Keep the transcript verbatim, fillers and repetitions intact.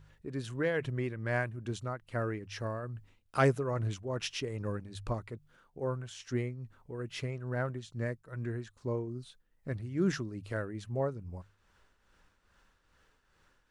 It is rare to meet a man who does not carry a charm, either on his watch chain or in his pocket, or on a string, or a chain around his neck under his clothes, and he usually carries more than one.